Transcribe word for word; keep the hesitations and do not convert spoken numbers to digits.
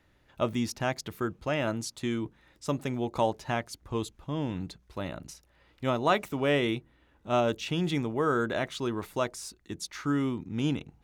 of these tax-deferred plans to something we'll call tax-postponed plans. You know, I like the way uh, changing the word actually reflects its true meaning.